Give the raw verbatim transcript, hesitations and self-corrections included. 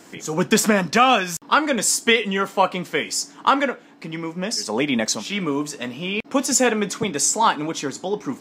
So what this man does, I'm gonna spit in your fucking face. I'm gonna- Can you move, miss? There's a lady next to him. She moves, and he puts his head in between the slot in which there's bulletproof